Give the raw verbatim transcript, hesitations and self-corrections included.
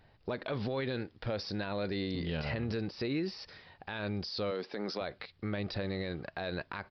like avoidant personality yeah. tendencies. And so things like maintaining an, an